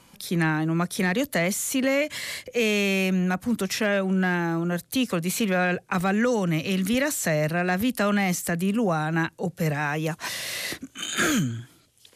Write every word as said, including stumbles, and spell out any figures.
in un macchinario tessile e appunto c'è un, un articolo di Silvia Avallone e Elvira Serra, La vita onesta di Luana operaia.